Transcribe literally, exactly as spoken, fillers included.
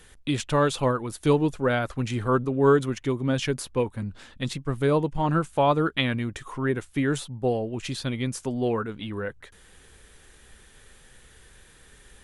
Ishtar's heart was filled with wrath when she heard the words which Gilgamesh had spoken, and she prevailed upon her father Anu to create a fierce bull which she sent against the Lord of Erech.